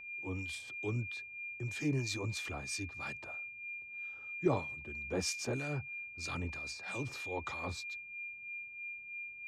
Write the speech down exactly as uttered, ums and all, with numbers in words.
uns und empfehlen Sie uns fleißig weiter. Ja, und den Bestseller Sanitas Health Forecast